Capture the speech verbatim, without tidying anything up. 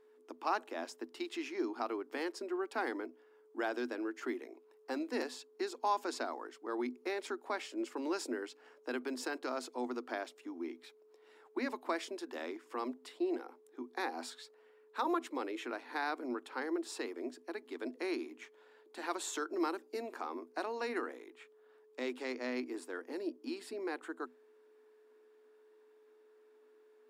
the podcast that teaches you how to advance into retirement rather than retreating. And this is Office Hours, where we answer questions from listeners that have been sent to us over the past few weeks. We have a question today from Tina, who asks, how much money should I have in retirement savings at a given age to have a certain amount of income at a later age? A K A, is there any easy metric or...